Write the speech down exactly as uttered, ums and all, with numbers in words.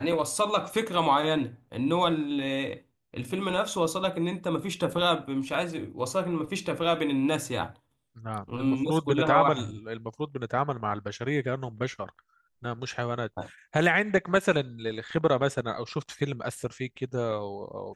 يعني يوصل لك فكرة معينة ان هو ال- الفيلم نفسه وصل لك ان انت مفيش تفرقة ب- مش عايز يوصلك ان مفيش تفرقة بين الناس يعني. نعم، الناس المفروض كلها بنتعامل واحد. المفروض بنتعامل مع البشرية كأنهم بشر. نعم، مش حيوانات. هل عندك مثلا الخبرة مثلا، أو شفت فيلم أثر فيك كده، أو